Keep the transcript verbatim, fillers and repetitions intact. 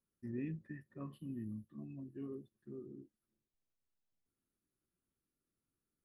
Presidente de Estados Unidos. Tomo yo esto.